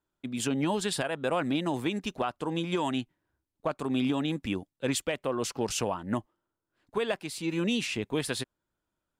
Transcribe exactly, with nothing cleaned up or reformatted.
Le bisognose sarebbero almeno ventiquattro milioni, quattro milioni in più rispetto allo scorso anno. Quella che si riunisce questa settimana